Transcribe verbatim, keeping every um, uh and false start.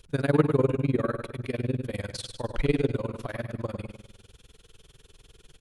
Then I would go to New York and get an advance, or pay the note if I had the money.